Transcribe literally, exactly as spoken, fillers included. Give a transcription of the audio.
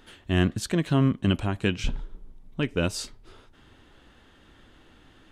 And it's going to come in a package like this.